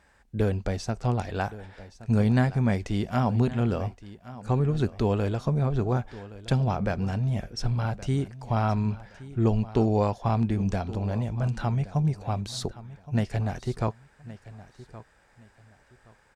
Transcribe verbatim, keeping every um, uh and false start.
เดินไปสักเท่าไหร่ละเงยหน้าขึ้นมาอีกทีอ้าวมืดแล้วเหรอเขาไม่รู้สึกตัวเลยแล้วเขามีความรู้สึกว่าจังหวะแบบนั้นเนี่ยสมาธิความลงตัวความดื่มด่ำตรงนั้นเนี่ยมันทำให้เขามีความสุขในขณะที่เขา